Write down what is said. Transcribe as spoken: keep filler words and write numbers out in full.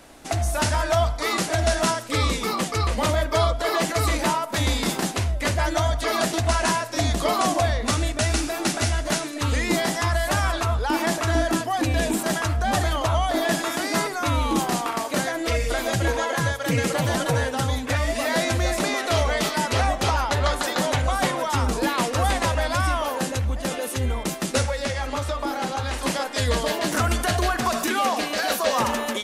Sácalo y préndelo aquí. Mueve el bote de Crazy Happy, que esta noche yo estoy para ti. ¿Cómo fue? Mami, ven, ven, pégate a mí. Y en Arenal, la gente del puente del cementerio. Oye, divino. Prende, prende, prende, prende, prende, prende, prende. Y ahí mismito, en la ropa, los chicos Paigua, la buena pelao. Después llega Hermoso para darle su castigo.